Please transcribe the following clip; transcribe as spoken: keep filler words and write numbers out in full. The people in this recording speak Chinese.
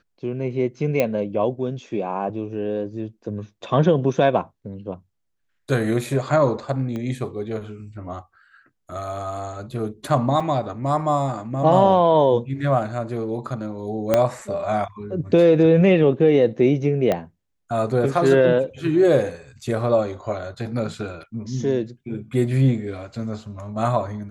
就是那些经典的摇滚曲啊，就是就怎么长盛不衰吧，怎么说？对，尤其还有他的有一首歌就是什么，呃，就唱妈妈的妈妈妈妈，我我哦，今天晚上就我可能我我要死了啊，或者呃什么之对对，那首歌也贼经典，啊，对，就他是跟爵是士乐结合到一块儿，真的是，嗯是嗯，是别具一格，真的是蛮蛮好听的。